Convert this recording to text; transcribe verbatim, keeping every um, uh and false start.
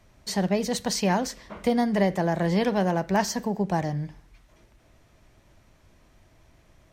Els serveis especials tenen dret a la reserva de la plaça que ocuparen.